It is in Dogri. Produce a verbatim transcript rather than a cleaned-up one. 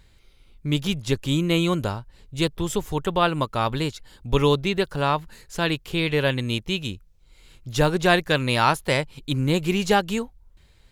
मिगी जकीन नेईं होंदा जे तुस फुटबाल मकाबले च बरोधी दे खलाफ साढ़ी खेढ रणनीति गी जग जाह्‌र करने आस्तै इन्ने गिरी जाह्‌गेओ।